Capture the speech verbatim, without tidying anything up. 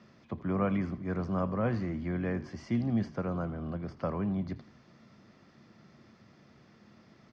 что плюрализм и разнообразие являются сильными сторонами многосторонней дипломатии.